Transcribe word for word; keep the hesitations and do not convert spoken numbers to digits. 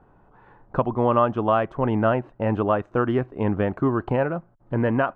A couple going on July twenty-ninth and July thirtieth in Vancouver, Canada. And then not